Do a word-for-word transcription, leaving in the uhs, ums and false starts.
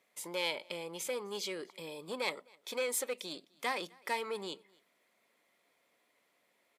ですね、えー、にせんにじゅうにねん記念すべきだいいっかいめに